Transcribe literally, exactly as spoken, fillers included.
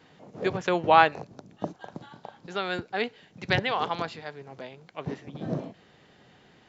zero point zero one. It's not even, I mean, depending on how much you have in your bank, obviously.